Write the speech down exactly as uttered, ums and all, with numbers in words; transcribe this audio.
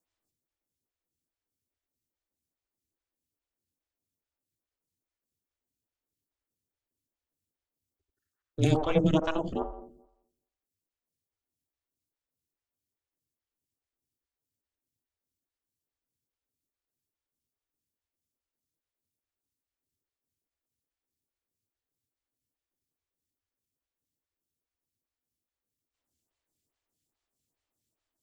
لا، قل مرة أخرى.